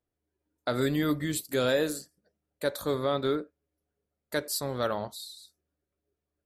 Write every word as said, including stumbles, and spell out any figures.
Avenue Auguste Grèze, quatre-vingt-deux, quatre cents Valence